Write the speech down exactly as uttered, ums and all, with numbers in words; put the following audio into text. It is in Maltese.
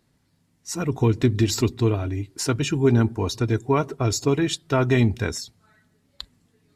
Sar ukoll tibdil strutturali sabiex ikun hemm post adekwat għal storage ta' GameTest.